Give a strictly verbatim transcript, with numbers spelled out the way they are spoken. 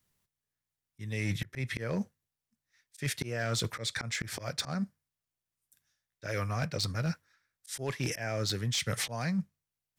You need your P P L, fifty hours of cross-country flight time, day or night, doesn't matter, forty hours of instrument flying,